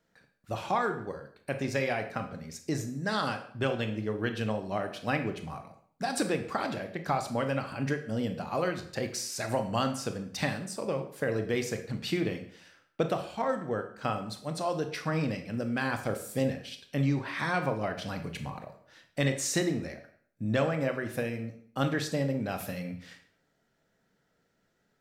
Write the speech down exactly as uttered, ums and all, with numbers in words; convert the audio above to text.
The hard work at these A I companies is not building the original large language model. That's a big project. It costs more than one hundred million dollars. It takes several months of intense, although fairly basic computing. But the hard work comes once all the training and the math are finished and you have a large language model and it's sitting there, knowing everything, understanding nothing.